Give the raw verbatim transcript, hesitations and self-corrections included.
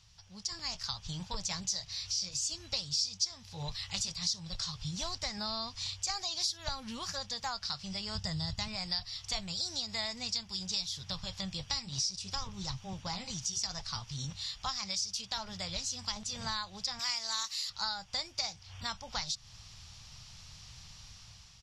无障碍考评获奖者是新北市政府，而且他是我们的考评优等哦。这样的一个殊荣，如何得到考评的优等呢？当然呢，在每一年的内政部营建署都会分别办理市区道路养护管理绩效的考评，包含了市区道路的人行环境啦、无障碍啦、呃等等。那不管是